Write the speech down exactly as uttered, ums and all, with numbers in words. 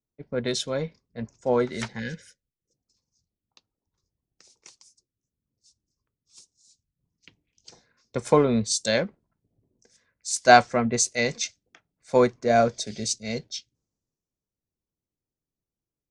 Put this way and fold it in half. The following step, start from this edge, fold down to this edge.